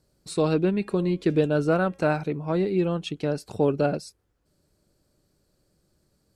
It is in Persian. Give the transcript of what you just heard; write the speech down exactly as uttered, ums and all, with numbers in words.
مصاحبه میکنی که به نظرم تحریم‌های ایران شکست خورده است.